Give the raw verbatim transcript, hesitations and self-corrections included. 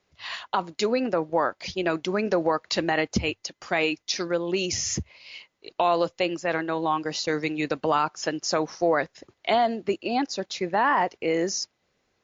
of doing the work, you know, doing the work to meditate, to pray, to release all the things that are no longer serving you, the blocks and so forth. And the answer to that is